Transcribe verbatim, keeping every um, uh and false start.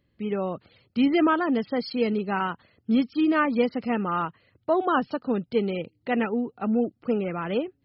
ပြီးတော့ဒီဇင်ဘာလ၂၈ရက်နေ့ကမြစ်ကြီးနားရဲစခန်းမှာပုဒ်မ ၁၇ နဲ့ကနဦးအမှုဖွင့်ခဲ့ပါတယ်။